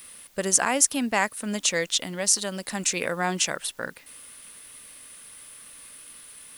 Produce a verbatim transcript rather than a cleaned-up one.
But his eyes came back from the church and rested on the country around Sharpsburg.